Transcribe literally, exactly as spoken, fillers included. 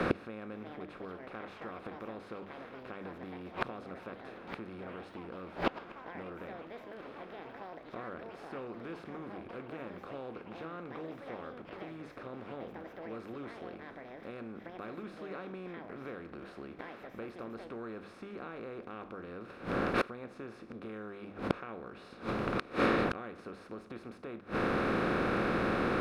famine, which were catastrophic, but also kind of the cause and effect to the University of Notre Dame. Alright, so this movie, again called John Goldfarb, Please Come Home, was loosely, and by loosely I mean very loosely, based on the story of C I A operative Francis Gary Powers. Alright, so let's do some stage.